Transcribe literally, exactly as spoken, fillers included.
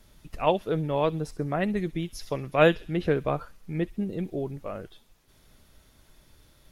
liegt auf im Norden des Gemeindegebiets von Wald-Michelbach mitten im Odenwald.